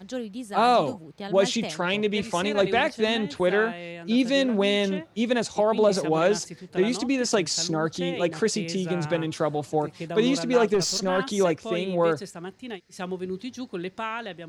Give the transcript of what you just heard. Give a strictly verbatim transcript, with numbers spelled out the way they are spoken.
Oh, was she trying to be funny? Like back then, Twitter, even when, even as horrible as it was, there used to be this like snarky, like Chrissy Teigen's been in trouble for it, but it used to be like this snarky like thing where